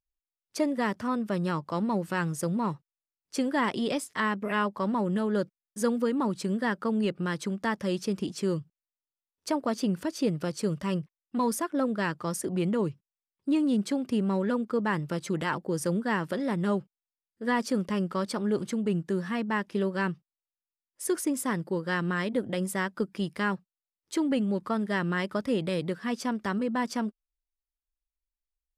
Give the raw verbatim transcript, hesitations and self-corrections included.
Chân gà thon và nhỏ có màu vàng giống mỏ. Trứng gà i ét a Brown có màu nâu lợt, giống với màu trứng gà công nghiệp mà chúng ta thấy trên thị trường. Trong quá trình phát triển và trưởng thành, màu sắc lông gà có sự biến đổi. Nhưng nhìn chung thì màu lông cơ bản và chủ đạo của giống gà vẫn là nâu. Gà trưởng thành có trọng lượng trung bình từ hai mươi ba ki lô gam. Sức sinh sản của gà mái được đánh giá cực kỳ cao. Trung bình một con gà mái có thể đẻ được hai trăm tám mươi đến ba trăm